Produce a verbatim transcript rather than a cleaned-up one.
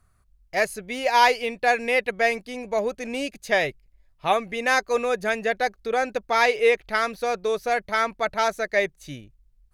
SBI. Internet banking बहुत नीक छैक। हम बिना कोनो झंझटक तुरन्त पाइ एक ठामसँ दोसर ठाम पठा सकैत छी।